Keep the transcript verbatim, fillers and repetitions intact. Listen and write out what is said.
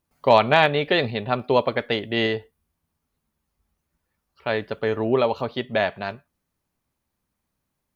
ก่อนหน้านี้ก็ยังเห็นทำตัวปกติดีใครจะไปรู้ล่ะว่าเขาคิดแบบนั้น